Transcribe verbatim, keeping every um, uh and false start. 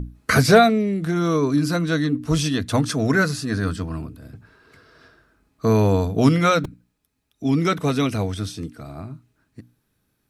가장 그 인상적인 보시기에 정치 오래 하셨으니까 여쭤보는 건데, 어, 온갖, 온갖 과정을 다 오셨으니까